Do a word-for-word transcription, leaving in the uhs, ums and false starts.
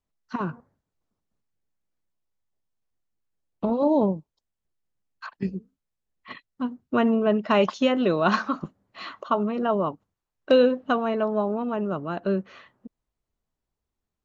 ค่ะโอ้มันมันคลายเครียดหรือว่าทำให้เราแบบเออทำไมเรามองว่ามันแบบว่าเออ